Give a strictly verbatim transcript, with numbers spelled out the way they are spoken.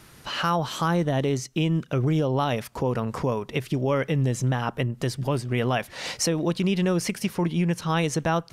how high that is in a real life, quote unquote, if you were in this map and this was real life. So what you need to know is sixty-four units high is about